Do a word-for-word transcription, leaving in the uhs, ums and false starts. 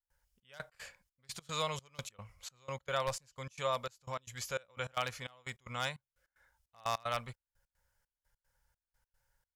Jak bys tu sezónu zhodnotil? Sezónu, která vlastně skončila bez toho, aniž byste odehráli finálový turnaj. A rád bych